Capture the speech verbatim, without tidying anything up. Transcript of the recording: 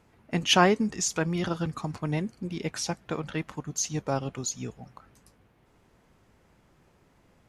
Entscheidend ist bei mehreren Komponenten die exakte und reproduzierbare Dosierung.